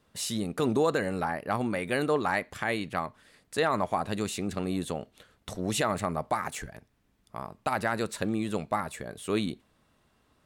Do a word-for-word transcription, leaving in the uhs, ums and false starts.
吸引更多的人来，然后每个人都来拍一张，这样的话它就形成了一种图像上的霸权啊，大家就沉迷于这种霸权，所以